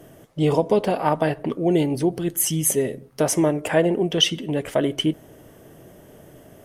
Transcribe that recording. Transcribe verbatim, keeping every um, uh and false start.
Die Roboter arbeiten ohnehin so präzise, dass man keinen Unterschied in der Qualität